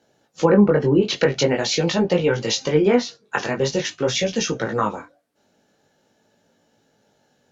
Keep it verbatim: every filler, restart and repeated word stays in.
Foren produïts per generacions anteriors d'estrelles a través d'explosions de supernova.